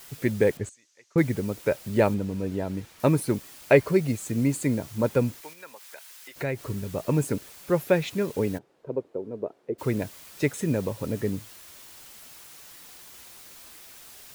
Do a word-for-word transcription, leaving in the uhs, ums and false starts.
feedback asi ꯑꯩꯈꯣꯏꯒꯤꯗꯃꯛꯇ ꯌꯥꯝꯅ ꯃꯃꯜ ꯌꯥꯝꯃꯤ ꯑꯃꯁꯨꯡ ꯑꯩꯈꯣꯏꯒꯤ ꯁꯤꯟꯃꯤꯁꯤꯡꯅ ꯃꯇꯝ ꯄꯨꯝꯅꯃꯛꯇ ꯏꯀꯥꯏ ꯈꯨꯝꯅꯕ ꯑꯃꯁꯨꯡ ꯄ꯭ꯔꯣꯐꯦꯁꯅꯦꯜ ꯑꯣꯏꯅ ꯊꯕꯛ ꯇꯧꯅꯕ ꯑꯩꯈꯣꯏꯅ ꯆꯦꯛꯁꯤꯟꯅꯕ ꯍꯣꯠꯅꯒꯅꯤ꯫